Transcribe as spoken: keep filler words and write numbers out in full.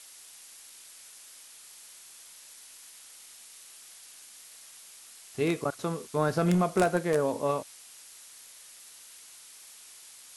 Sí, con, eso- con esa misma plata que o- o-